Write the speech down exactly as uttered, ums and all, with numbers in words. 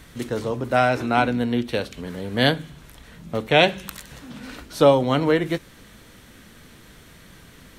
because Obadiah is not in the New Testament. Amen? Okay? So one way to get